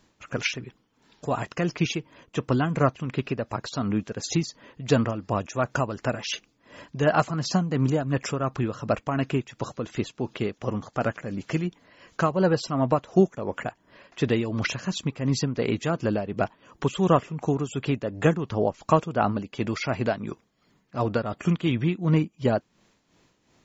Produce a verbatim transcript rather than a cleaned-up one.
ورکړل شوي. خو اټکل کېږي چې په لنډ راتلونکي کې د پاکستان لوی درستیز جنرال باجوا کابل ته راشي. د افغانستان د ملي امنیت شورا په یو خبرپاڼه کې چې په خپل فیسبوک کې پرون خبره کړه لیکلي، کابل او اسلام آباد هوکړه وکړه چې د یو مشخص میکانیزم د ایجاد له لارې به په څو راتلونکو ورځو کې د ګډو توافقاتو د عملي کېدو شاهدان یو او د راتلونکي یوې اونۍ یا